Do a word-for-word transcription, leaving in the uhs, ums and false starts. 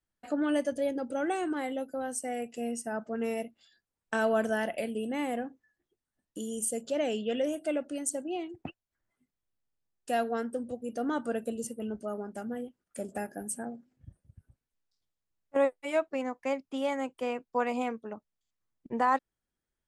Como le está trayendo problemas, él lo que va a hacer es que se va a poner a guardar el dinero y se quiere ir. Yo le dije que lo piense bien, que aguante un poquito más, pero es que él dice que él no puede aguantar más ya, que él está cansado. Pero yo opino que él tiene que, por ejemplo, dar